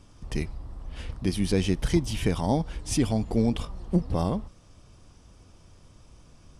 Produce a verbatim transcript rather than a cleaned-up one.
Des usagers très différents s'y rencontrent ou pas.